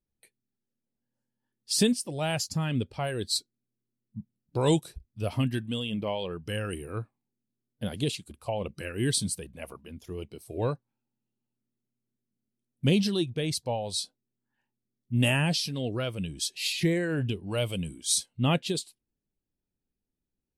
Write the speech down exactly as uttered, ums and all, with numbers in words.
Since the last time the Pirates broke the one hundred million dollars barrier, and I guess you could call it a barrier since they'd never been through it before, Major League Baseball's national revenues, shared revenues, not just